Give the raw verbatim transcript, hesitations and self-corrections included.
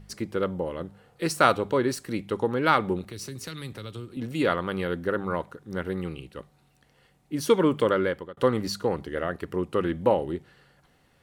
scritta da Bolan, è stato poi descritto come l'album che essenzialmente ha dato il via alla mania del glam rock nel Regno Unito. Il suo produttore all'epoca, Tony Visconti, che era anche produttore di Bowie,